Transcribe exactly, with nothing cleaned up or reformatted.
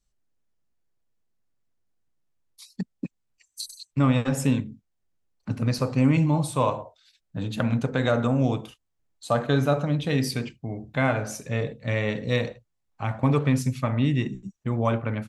Não, e assim, eu também só tenho um irmão só. A gente é muito apegado a um outro. Só que é exatamente é isso. É tipo, cara, é, é, é, a, quando eu penso em família, eu olho para minha